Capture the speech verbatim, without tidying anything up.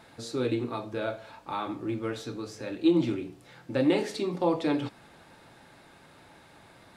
swelling of the um, reversible cell injury. The next important